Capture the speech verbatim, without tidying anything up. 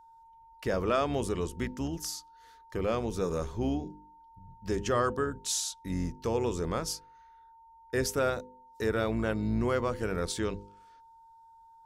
que hablábamos de los Beatles, que hablábamos de The Who, de Yardbirds y todos los demás, esta era una nueva generación.